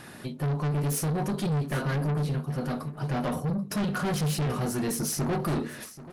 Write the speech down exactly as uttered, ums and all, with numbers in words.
いったおかげで、その時にいた外国人の方々が本当に感謝しているはずです。すごく